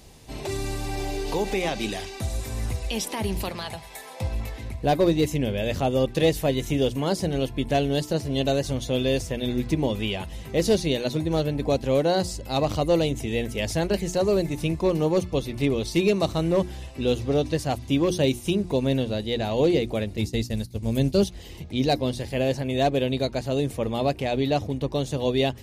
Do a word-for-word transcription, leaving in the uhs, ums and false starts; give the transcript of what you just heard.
COPE Ávila. Estar informado. La covid diecinueve ha dejado tres fallecidos más en el Hospital Nuestra Señora de Sonsoles en el último día. Eso sí, en las últimas veinticuatro horas ha bajado la incidencia. Se han registrado veinticinco nuevos positivos. Siguen bajando los brotes activos. Hay cinco menos de ayer a hoy, hay cuarenta y seis en estos momentos. Y la consejera de Sanidad, Verónica Casado, informaba que Ávila, junto con Segovia,